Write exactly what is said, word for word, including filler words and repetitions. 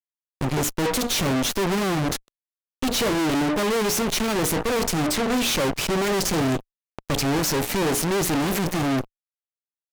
It is good to change the world. Featuring Lima believes in China's ability to reshape humanity, but he also fears losing everything.